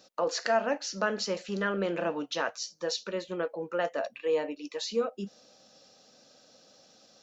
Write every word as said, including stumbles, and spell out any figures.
Els càrrecs van ser finalment rebutjats després d'una completa rehabilitació i